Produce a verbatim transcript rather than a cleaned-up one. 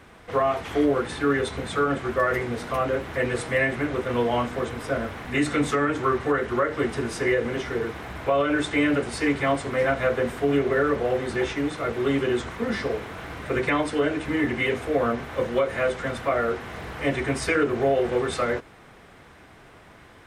brought forward serious concerns regarding misconduct and mismanagement within the law enforcement center. These concerns were reported directly to the city administrator. While I understand that the city council may not have been fully aware of all these issues, I believe it is crucial for the council and the community to be informed of what has transpired and to consider the role of oversight.